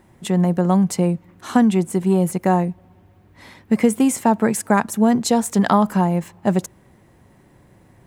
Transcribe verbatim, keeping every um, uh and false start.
they belonged to hundreds of years ago. Because these fabric scraps weren't just an archive of a